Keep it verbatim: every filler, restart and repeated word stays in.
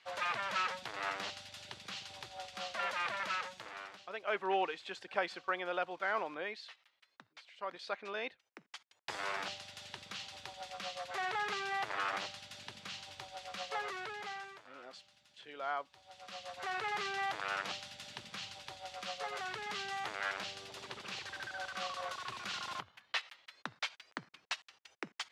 I think overall it's just a case of bringing the level down on these. Let's try this second lead. Oh, that's too loud.